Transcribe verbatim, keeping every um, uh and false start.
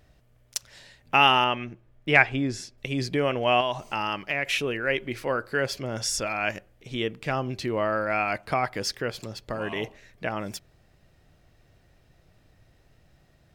Um, yeah, he's he's doing well. Um, actually, right before Christmas, uh, he had come to our uh, caucus Christmas party wow. down in